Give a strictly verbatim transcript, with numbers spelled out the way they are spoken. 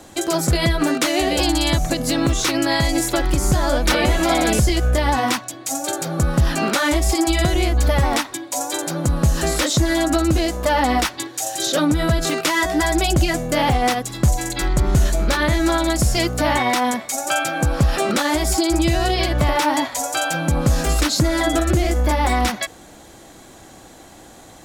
Плоская модель, и необходим мужчина, а не сладкий соловей. Мамасита, моя сеньорита, сочная бомбита. Show me what you got, let me get that. Моя мамасита, моя сеньорита, сочная бомбита.